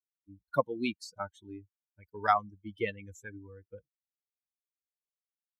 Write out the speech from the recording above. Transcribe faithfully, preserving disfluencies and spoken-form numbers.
a couple weeks actually, like around the beginning of February. But